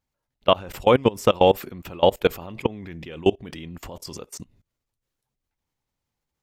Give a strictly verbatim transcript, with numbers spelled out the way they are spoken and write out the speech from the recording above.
Daher freuen wir uns darauf, im Verlauf der Verhandlungen den Dialog mit Ihnen fortzusetzen.